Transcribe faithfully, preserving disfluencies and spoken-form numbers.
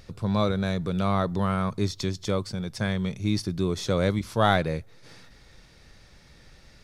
A promoter named Bernard Brown. It's Just Jokes Entertainment. He used to do a show every Friday.